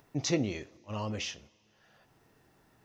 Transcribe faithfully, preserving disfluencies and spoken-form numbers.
continue on our mission.